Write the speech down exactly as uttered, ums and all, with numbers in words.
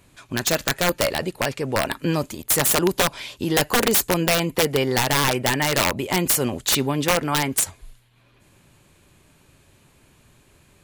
una certa cautela di qualche buona notizia. Saluto il corrispondente della RAI da Nairobi, Enzo Nucci. Buongiorno Enzo.